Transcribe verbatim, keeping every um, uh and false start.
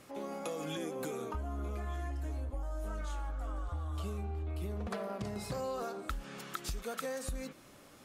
Oh, nigga. Kim, Kim, promise. Oh, sugar cane sweet.